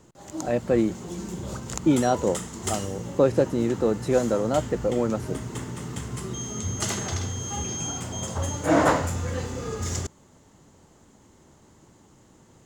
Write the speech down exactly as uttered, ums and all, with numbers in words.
やっぱりいいなと、あのこういう人たちにいると違うんだろうなってやっぱり思います。